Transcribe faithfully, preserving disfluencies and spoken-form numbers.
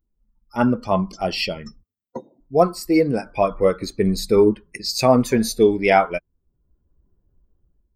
and the pump as shown. Once the inlet pipework has been installed, it's time to install the outlet.